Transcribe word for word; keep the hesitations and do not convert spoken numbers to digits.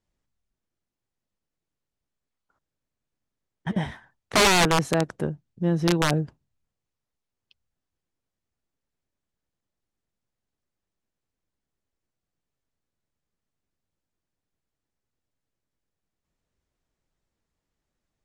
Claro, exacto. Pienso igual.